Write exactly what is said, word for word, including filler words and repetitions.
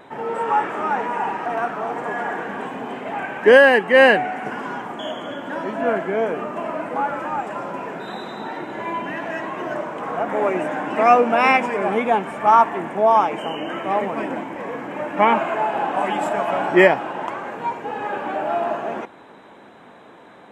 Good, good. He's doing good. That boy's throw master, and he done stopped him twice on throwing. Huh? Oh, you still filming? Yeah.